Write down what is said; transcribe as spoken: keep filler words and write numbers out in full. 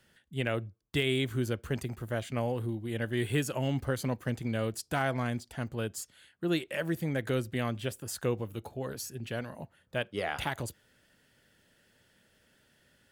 you know, Dave, who's a printing professional who we interview, his own personal printing notes, die lines, templates, really everything that goes beyond just the scope of the course in general that yeah. tackles.